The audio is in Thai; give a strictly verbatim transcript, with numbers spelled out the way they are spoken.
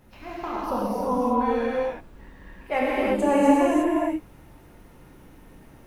แค่ตอบส่งๆนะแกไม่เห็นใจฉันเลย